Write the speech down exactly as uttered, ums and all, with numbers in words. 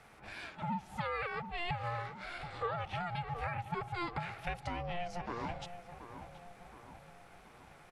fifteen years ago.